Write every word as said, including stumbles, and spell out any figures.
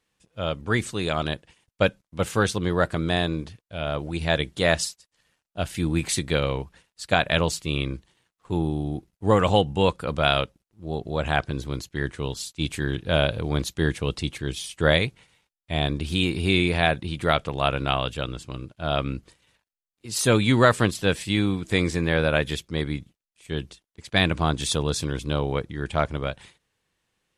uh, briefly on it. But but first, let me recommend uh, we had a guest a few weeks ago, Scott Edelstein, who wrote a whole book about w- what happens when spiritual teachers uh, when spiritual teachers stray, and he he had he dropped a lot of knowledge on this one. Um, so you referenced a few things in there that I just maybe should expand upon, just so listeners know what you were talking about.